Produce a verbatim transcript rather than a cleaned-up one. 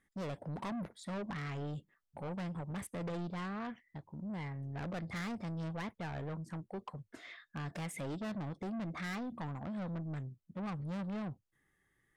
Như là cũng có một số bài của Quang Hùng Master D đó là cũng là ở bên Thái người ta nghe quá trời luôn, xong cuối cùng à, ca sĩ đó nổi tiếng bên Thái còn nổi hơn bên mình, đúng không? Nhớ không? Nhớ không?